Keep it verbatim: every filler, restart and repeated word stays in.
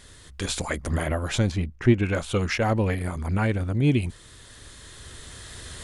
disliked the man ever since he treated us so shabbily on the night of the meeting.